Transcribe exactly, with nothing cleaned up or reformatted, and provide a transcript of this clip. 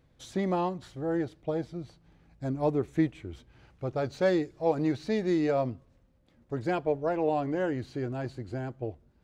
C-mounts, various places, and other features. But I'd say, oh, and you see the, um, for example, right along there you see a nice example